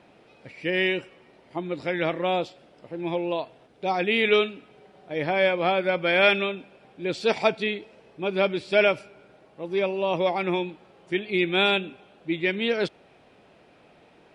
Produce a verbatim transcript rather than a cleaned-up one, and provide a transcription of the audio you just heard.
الشيخ محمد خليل هراس رحمه الله. تعليل أي هذا بيان لصحة مذهب السلف رضي الله عنهم في الإيمان بجميع